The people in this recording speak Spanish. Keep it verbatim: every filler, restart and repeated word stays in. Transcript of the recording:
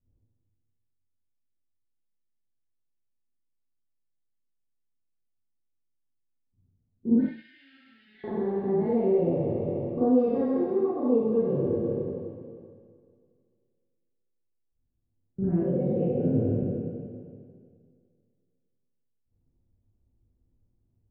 Ah, dale. ¿Comienzas tú o comienzo yo? Vale, perfecto, dime.